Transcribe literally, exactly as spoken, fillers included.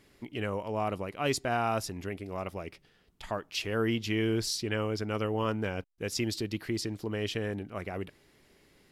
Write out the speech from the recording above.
you know, a lot of like ice baths and drinking a lot of like tart cherry juice, you know, is another one that, that seems to decrease inflammation. And like I would